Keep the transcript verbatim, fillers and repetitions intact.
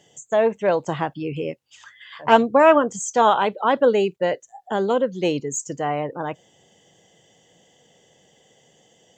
So thrilled to have you here. Um, where I want to start, I, I believe that a lot of leaders today, well, I